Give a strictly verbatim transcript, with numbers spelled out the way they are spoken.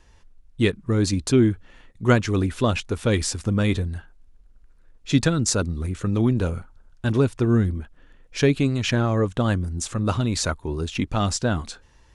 Yet Rosie, too, gradually flushed the face of the maiden. She turned suddenly from the window and left the room, shaking a shower of diamonds from the honeysuckle as she passed out.